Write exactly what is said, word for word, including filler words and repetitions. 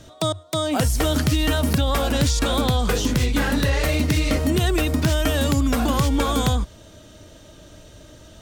از وقتی رفت دانشگاه بهش میگن لیدی، نمیپره اون با ما.